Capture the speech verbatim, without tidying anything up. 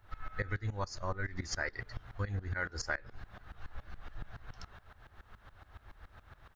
Everything was already decided when we heard the siren.